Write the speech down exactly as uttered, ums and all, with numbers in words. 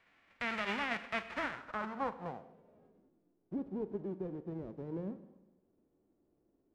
and the lack of Christ. Are you with me? Which will produce everything else, amen?